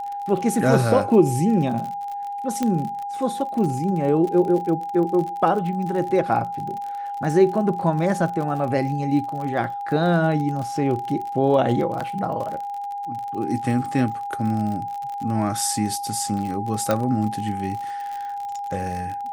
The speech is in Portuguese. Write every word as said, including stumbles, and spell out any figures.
Porque se for uhum. só cozinha, tipo assim, se for só cozinha, eu, eu, eu, eu, eu, eu paro de me entreter rápido. Mas aí quando começa a ter uma novelinha ali com o Jacan e não sei o que, pô, aí eu acho da hora. E tem um tempo que eu não, não assisto, assim, eu gostava muito de ver é,